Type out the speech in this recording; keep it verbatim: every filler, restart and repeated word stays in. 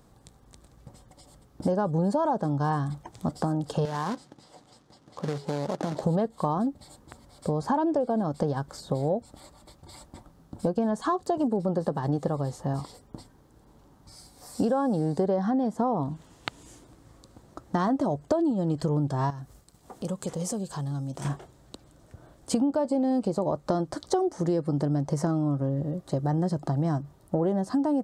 내가 문서라든가 어떤 계약, 그리고 어떤 구매권, 또 사람들 간의 어떤 약속, 여기는 사업적인 부분들도 많이 들어가 있어요. 이런 일들에 한해서 나한테 없던 인연이 들어온다, 이렇게도 해석이 가능합니다. 지금까지는 계속 어떤 특정 부류의 분들만 대상을 이제 만나셨다면 올해는 상당히